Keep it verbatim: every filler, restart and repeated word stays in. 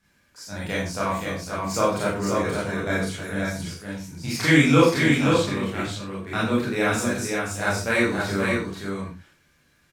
And again, stop, again, stop. He saw the type of rugby that they allowed to play, for instance. He's clearly looked at international rugby and looked at the assets he has available to him.